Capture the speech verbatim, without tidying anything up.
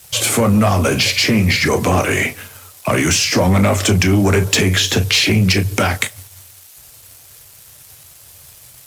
For knowledge changed your body. Are you strong enough to do what it takes to change it back?